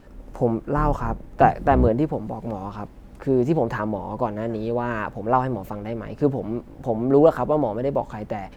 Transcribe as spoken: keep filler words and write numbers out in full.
ผมเล่าครับแต่แต่เหมือนที่ผมบอกหมอครับคือที่ผมถามหมอก่อนหน้านี้ว่าผมเล่าให้หมอฟังได้ไหมคือผมผมรู้แล้วครับว่าหมอไม่ได้บอกใครแต่